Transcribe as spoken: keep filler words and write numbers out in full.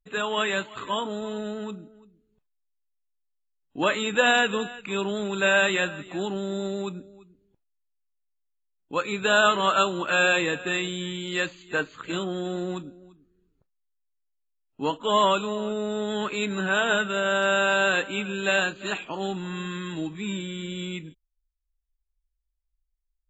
ويسخرون وإذا ذكروا لا يذكرون وإذا رأوا آية يستسخرون وقالوا إن هذا إلا سحر مبين